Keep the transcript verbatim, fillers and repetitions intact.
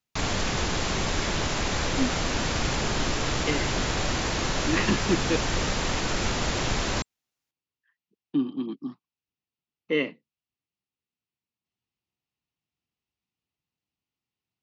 ええ。うんうんうん。ええ。